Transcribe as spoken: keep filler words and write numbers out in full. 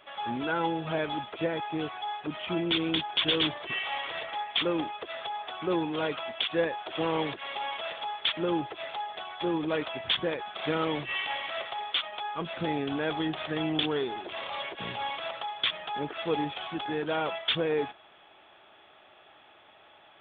And I don't have a jacket, what you need to? Flew, flew like the jet zone. Flew, flew like the set zone. I'm paying everything with. And for the shit that I pledged,